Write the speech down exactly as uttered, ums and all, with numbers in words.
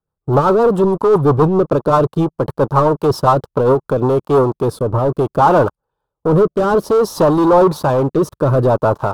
नागार्जुन को विभिन्न प्रकार की पटकथाओं के साथ प्रयोग करने के उनके स्वभाव के कारण उन्हें प्यार से सेल्युलॉइड साइंटिस्ट कहा जाता था।